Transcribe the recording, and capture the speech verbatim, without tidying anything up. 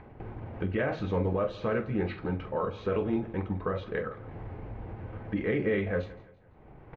The gases on the left side of the instrument are acetylene and compressed air. The A A has